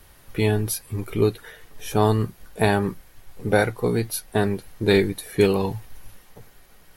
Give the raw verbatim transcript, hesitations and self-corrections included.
Recipients include Sean M. Berkowitz and David Filo.